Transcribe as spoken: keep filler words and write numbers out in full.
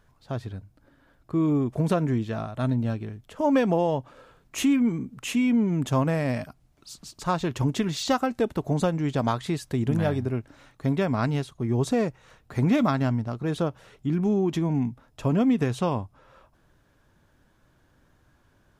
사실은. 그 공산주의자라는 이야기를 처음에 뭐 취임 취임 전에 사실 정치를 시작할 때부터 공산주의자, 마르크시스트 이런 네. 이야기들을 굉장히 많이 했었고 요새 굉장히 많이 합니다. 그래서 일부 지금 전염이 돼서